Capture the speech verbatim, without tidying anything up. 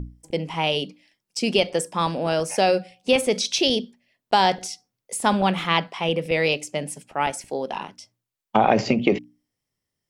been paid to get this palm oil. So yes, it's cheap, but someone had paid a very expensive price for that. I think if